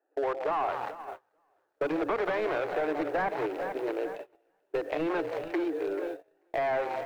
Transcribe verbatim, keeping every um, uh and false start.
or God. But in the book of Amos, that is exactly the image that Amos chooses as